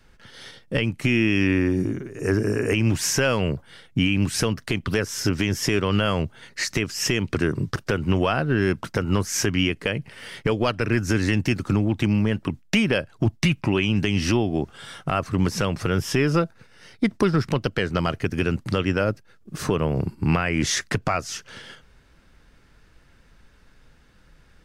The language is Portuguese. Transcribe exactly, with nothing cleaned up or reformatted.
em que a emoção e a emoção de quem pudesse vencer ou não esteve sempre, portanto, no ar, portanto não se sabia quem. É o guarda-redes argentino que no último momento tira o título ainda em jogo à formação francesa. E depois nos pontapés na marca de grande penalidade foram mais capazes